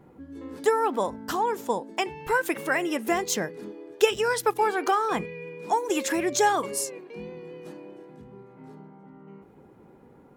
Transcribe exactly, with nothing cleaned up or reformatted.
Durable, colorful, and perfect for any adventure. Get yours before they're gone. Only at Trader Joe's.